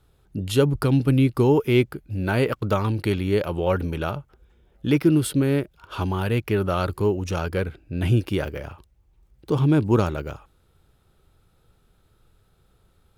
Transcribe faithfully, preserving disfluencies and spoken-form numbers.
جب کمپنی کو ایک نئے اقدام کے لیے ایوارڈ ملا لیکن اس میں ہمارے کردار کو اجاگر نہیں کیا گیا تو ہمیں برا لگا۔